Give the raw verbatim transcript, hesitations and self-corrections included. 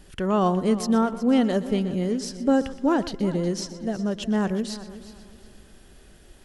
After all, it's not when a thing is, but what it is, that much matters.